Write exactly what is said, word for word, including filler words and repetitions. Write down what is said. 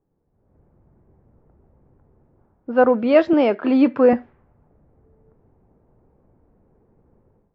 зарубежные клипы